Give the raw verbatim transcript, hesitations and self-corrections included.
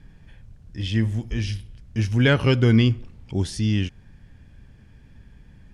J'ai, je, je voulais redonner aussi.